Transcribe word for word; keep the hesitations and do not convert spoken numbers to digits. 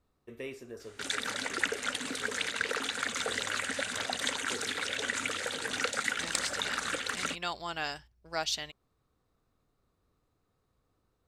invasiveness of the and you don't want to rush any.